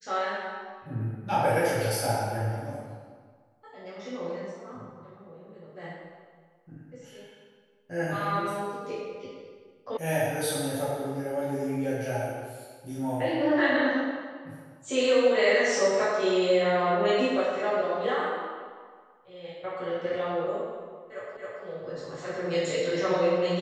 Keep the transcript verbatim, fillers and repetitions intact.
Sole. Mm. No, beh, poi c'è già stata, andiamoci noi. Vabbè, andiamoci noi, senza no, andiamo noi, io vedo bene. Mm. Sì, sì. Eh, Ma mm, ti, ti- ti- com- eh, adesso mi hai fatto venire voglia di riviaggiare di nuovo. Sì, io pure adesso, infatti, eh, lunedì partirò però a Milano, eh, però quello è per lavoro. Però, però comunque, insomma, è sempre un viaggetto. Diciamo che lunedì